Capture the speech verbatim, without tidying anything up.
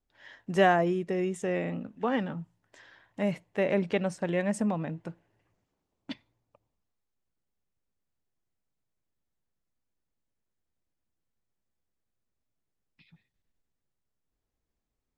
Ya ahí te dicen, bueno, este, el que nos salió en ese momento.